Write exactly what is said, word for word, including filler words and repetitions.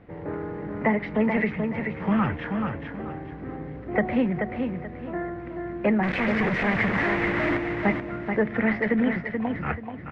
That explains everything. What? What? The pain, the pain, the pain. In my chest, it was like a, like, like a thrust of a needle.